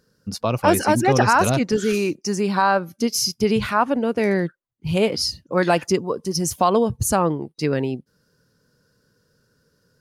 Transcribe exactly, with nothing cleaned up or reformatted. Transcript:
on Spotify. I was, so I was about to ask you, does he does he have did did he have another hit, or like did did his follow up song do any?